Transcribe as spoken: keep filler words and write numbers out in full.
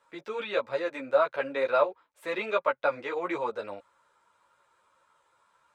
ಪಿತೂರಿಯ ಭಯದಿಂದ ಖಂಡೇ ರಾವ್ ಸೆರಿಂಗಪಟ್ಟಂಗೆ ಓಡಿಹೋದನು.